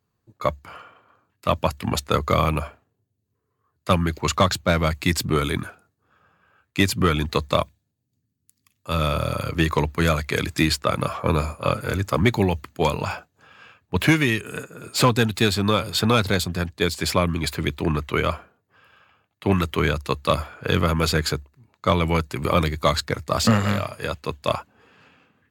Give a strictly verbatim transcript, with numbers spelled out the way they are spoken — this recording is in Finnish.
Cup-tapahtumasta, joka on tammikuussa kaksi päivää Kitzbühelin, Kitzbühelin tota, viikonloppun jälkeen, eli tiistaina, aina, eli tammikuun loppupuolella. Mutta hyvin, se on tehnyt tietysti, se Night Race on tehnyt tietysti slalomingista hyvin tunnettuja, tunnettuja tota, ei vähemmän seksi, että Kalle voitti ainakin kaksi kertaa siellä mm-hmm. ja, ja tota,